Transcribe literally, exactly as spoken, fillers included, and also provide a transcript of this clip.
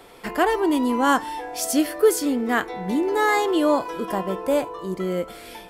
宝船には七福神がみんな笑みを浮かべている。